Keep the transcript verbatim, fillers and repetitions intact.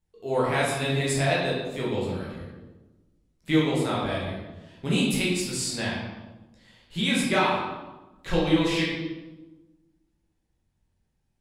or has it in his head that field goal's all right here. Field goal's not bad here. When he takes the snap, he has got Khalil Shakir.